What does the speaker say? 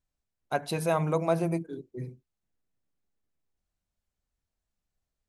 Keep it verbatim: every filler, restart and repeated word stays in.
अच्छे से हम लोग मजे भी करते।